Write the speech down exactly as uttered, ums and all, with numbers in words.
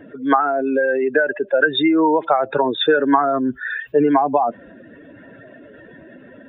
مع إدارة الترجي ووقع ترانسفير مع يعني مع بعض.